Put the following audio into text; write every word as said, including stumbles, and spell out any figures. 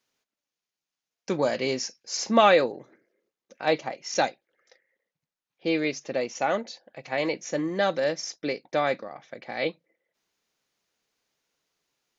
The word is smile. Okay, so here is today's sound, okay, and it's another split digraph, okay.